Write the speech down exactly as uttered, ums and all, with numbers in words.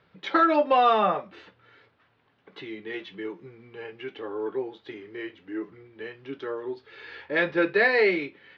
Turtle Month! Teenage Mutant Ninja Turtles, Teenage Mutant Ninja Turtles. And today